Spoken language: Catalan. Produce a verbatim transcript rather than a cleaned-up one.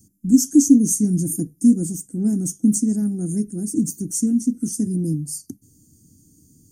Busca solucions efectives als problemes considerant les regles, instruccions i procediments.